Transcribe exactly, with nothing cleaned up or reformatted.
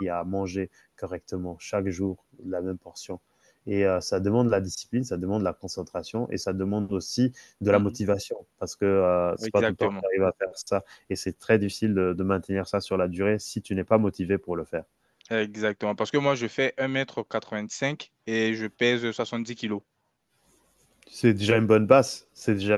à manger correctement chaque jour la même portion. Et euh, ça demande la discipline, ça demande la concentration et ça demande aussi de la motivation parce que euh, c'est pas tout le temps que tu arrives à faire ça et c'est très difficile de, de maintenir ça sur la durée si tu n'es pas motivé pour le faire. Exactement, parce que moi je fais un mètre quatre-vingt-cinq et je pèse soixante-dix kilos. C'est déjà une bonne base, c'est déjà